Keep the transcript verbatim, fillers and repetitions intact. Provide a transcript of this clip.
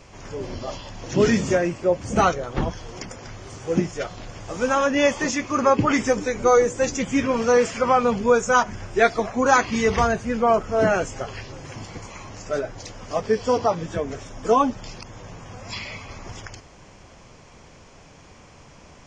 Policja ich obstawia, no. Policja. A wy nawet nie jesteście kurwa policją, tylko jesteście firmą zarejestrowaną w U S A jako kuraki jebane firma ochroniarska. A ty co tam wyciągasz? Broń?